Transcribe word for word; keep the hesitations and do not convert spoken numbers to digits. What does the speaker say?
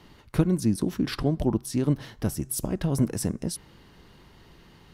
können Sie so viel Strom produzieren, dass Sie zweitausend S M S